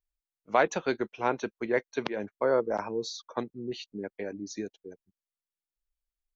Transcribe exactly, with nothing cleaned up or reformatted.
Weitere geplante Projekte wie ein Feuerwehrhaus konnten nicht mehr realisiert werden.